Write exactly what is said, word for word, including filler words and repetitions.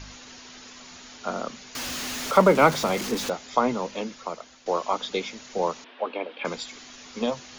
Um, carbon dioxide is the final end product for oxidation for organic chemistry. You know,